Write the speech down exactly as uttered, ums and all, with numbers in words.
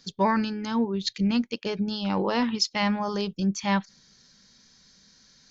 was born in Norwich, Connecticut, near where his family lived in Taft.